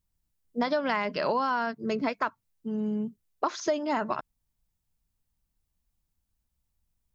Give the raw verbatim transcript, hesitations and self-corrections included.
Nói chung là kiểu ờ, mình thấy tập ừm, boxing hay là võ